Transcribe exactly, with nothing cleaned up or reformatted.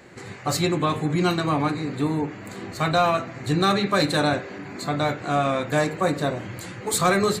ਅਸੀਂ ਇਹਨੂੰ ਬਾਖੂਬੀ ਨਾਲ ਨਿਭਾਵਾਂਗੇ। ਜੋ ਸਾਡਾ ਜਿੰਨਾ ਵੀ ਭਾਈਚਾਰਾ ਹੈ, ਸਾਡਾ ਗਾਇਕ ਭਾਈਚਾਰਾ, ਉਹ ਸਾਰਿਆਂ ਨੂੰ